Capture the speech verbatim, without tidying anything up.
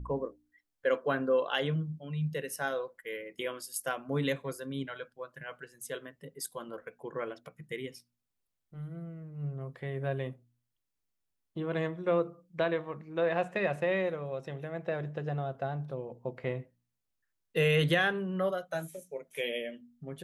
cobro. Pero cuando hay un, un interesado que, digamos, está muy lejos de mí y no le puedo entregar presencialmente, es cuando recurro a las paqueterías. Mm, ok, dale. Y por ejemplo, dale, por- ¿lo dejaste de hacer o simplemente ahorita ya no da tanto o qué? Eh, ya no da tanto porque muchos